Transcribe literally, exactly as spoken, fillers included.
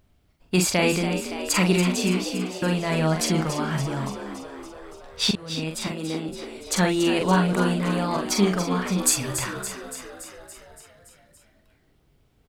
이스라엘은 자기를 지으심으로 인하여 즐거워하며 시온의 자매는 저희의 왕으로 인하여 즐거워할지어다.